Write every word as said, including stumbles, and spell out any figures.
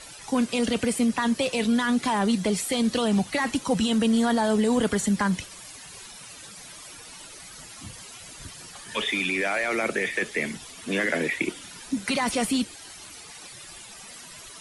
con el representante Hernán Cadavid del Centro Democrático. Bienvenido a la W, representante. Posibilidad de hablar de este tema. Muy agradecido. Gracias. Y